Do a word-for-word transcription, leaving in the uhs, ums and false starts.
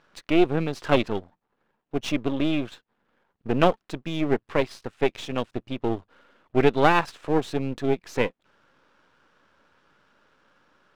gave him his title, which he believed the not to be repressed affection of the people would at last force him to accept.